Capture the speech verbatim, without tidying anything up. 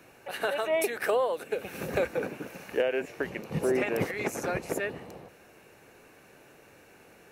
I'm too cold. Yeah, it is freaking freezing. It's ten degrees, is that what you said?